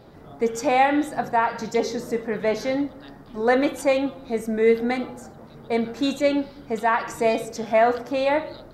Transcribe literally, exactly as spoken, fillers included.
The terms of that judicial supervision, limiting his movement, impeding his access to health care,